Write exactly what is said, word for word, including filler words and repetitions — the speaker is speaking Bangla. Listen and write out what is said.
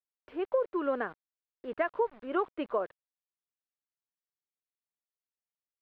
ঢেকুর তুলো না, এটা খুব বিরক্তিকর।